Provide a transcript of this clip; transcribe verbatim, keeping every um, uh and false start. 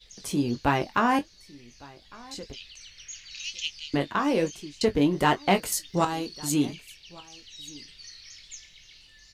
to you by I shipping at I O T shipping dot X Y Z.